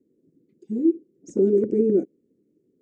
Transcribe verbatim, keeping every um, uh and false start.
Okay, so let me bring you up.